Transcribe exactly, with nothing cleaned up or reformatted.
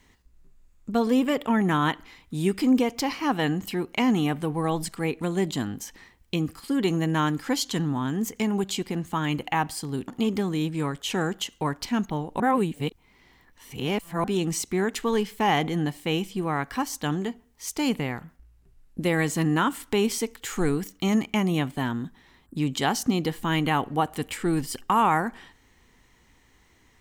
Believe it or not, you can get to heaven through any of the world's great religions, including the non-Christian ones in which you can find absolute need to leave your church or temple or for being spiritually fed in the faith you are accustomed, stay there. There is enough basic truth in any of them. You just need to find out what the truths are